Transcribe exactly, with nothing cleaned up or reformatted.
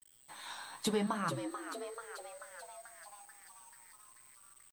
就被骂了。